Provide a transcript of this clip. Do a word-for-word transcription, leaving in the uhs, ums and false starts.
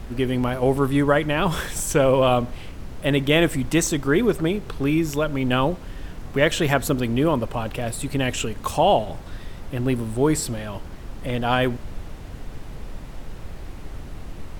I'm giving my overview right now. So, um, and again, if you disagree with me, please let me know. We actually have something new on the podcast. You can actually call and leave a voicemail, and I